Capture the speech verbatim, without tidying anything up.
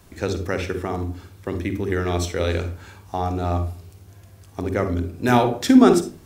because of pressure from, from people here in Australia on, uh, on the government. Now, two months